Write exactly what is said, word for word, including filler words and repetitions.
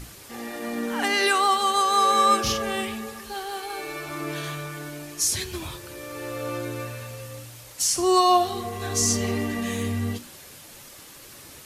Алешенька, сынок, словно сын.